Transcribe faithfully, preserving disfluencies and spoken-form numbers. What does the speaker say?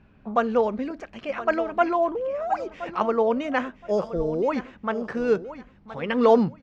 บอลลูนไม่รู้จักได้ไงเอาบอลลูนบอลลูนเอาบอลลูนเนี่ยนะโอ้โหมันคือหอยนางรม